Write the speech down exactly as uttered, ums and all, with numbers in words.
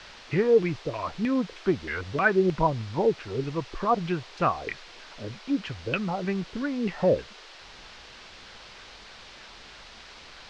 Here we saw huge figures riding upon vultures of a prodigious size, and each of them having three heads.